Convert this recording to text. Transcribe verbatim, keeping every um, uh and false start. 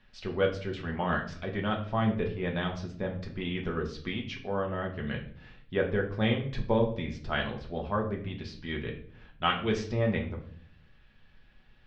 Mister Webster's remarks, I do not find that he announces them to be either a speech or an argument; yet their claim to both these titles will hardly be disputed, notwithstanding the